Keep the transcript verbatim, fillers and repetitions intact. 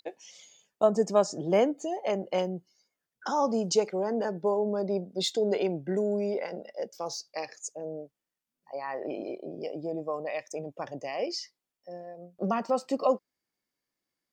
Want het was lente en, en al die jacaranda bomen die bestonden in bloei. En het was echt een... Nou ja, j- j- jullie wonen echt in een paradijs. Um, maar het was natuurlijk ook